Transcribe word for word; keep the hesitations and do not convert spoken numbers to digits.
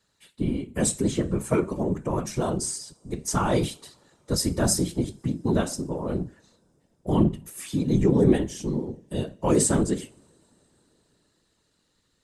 die östliche Bevölkerung Deutschlands gezeigt, dass sie das sich nicht bieten lassen wollen. Und viele junge Menschen äh, äußern sich